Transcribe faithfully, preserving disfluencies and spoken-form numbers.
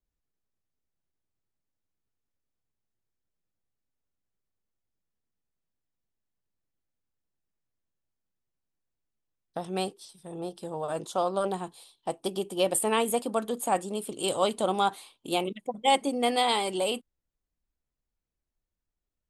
فهماكي فهماكي، هو ان شاء الله انا ه- هتجي اتجاه، بس انا عايزاكي برضو تساعديني في الاي اي طالما يعني ما صدقت ان انا لقيت.